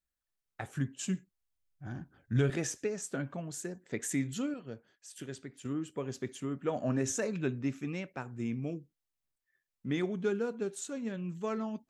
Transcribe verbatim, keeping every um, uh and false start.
elle fluctue. Hein? Le respect, c'est un concept. Fait que c'est dur si tu es respectueux, c'est pas respectueux. Puis là, on, on essaie de le définir par des mots. Mais au-delà de ça, il y a une volonté